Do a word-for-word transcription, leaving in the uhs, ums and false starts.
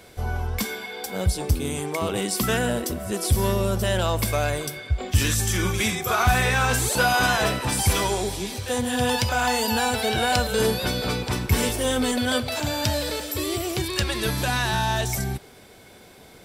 Love's a game, all is fair. If it's war, then I'll fight, just to be by your side. So you've been hurt by another lover. Leave them in the past. Leave them in the past.